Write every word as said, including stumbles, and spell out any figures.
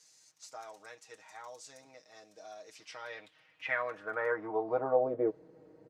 style rented housing, and uh, if you try and challenge the mayor, you will literally be